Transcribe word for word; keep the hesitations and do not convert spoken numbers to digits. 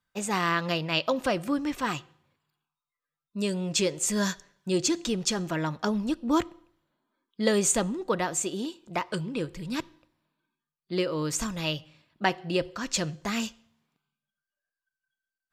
Lẽ ra ngày này ông phải vui mới phải. Nhưng chuyện xưa như chiếc kim châm vào lòng ông nhức buốt. Lời sấm của đạo sĩ đã ứng điều thứ nhất. Liệu sau này Bạch Điệp có trầm tai?